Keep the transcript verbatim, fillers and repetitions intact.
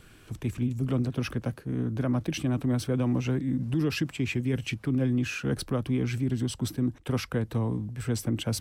W tej chwili wygląda troszkę tak dramatycznie, natomiast wiadomo, że dużo szybciej się wierci tunel niż eksploatuje żwir, w związku z tym troszkę to przez ten czas